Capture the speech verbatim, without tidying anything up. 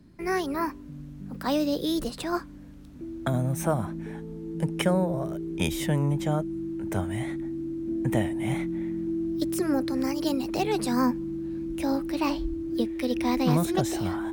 ないの。おかゆでいいでしょ。あのさ、今日は一緒に寝ちゃダメだよね。いつも隣で寝てるじゃん。今日くらいゆっくり体休めてよ。もしかしたら